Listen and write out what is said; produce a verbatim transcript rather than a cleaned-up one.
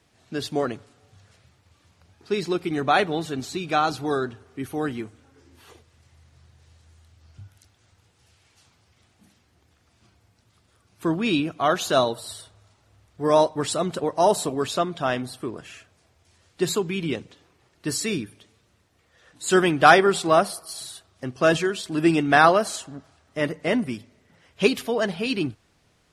this morning. Please look in your Bibles and see God's Word before you. For we ourselves were, all, were, some, or also were sometimes foolish, disobedient, deceived, serving divers lusts and pleasures, living in malice and envy, hateful and hating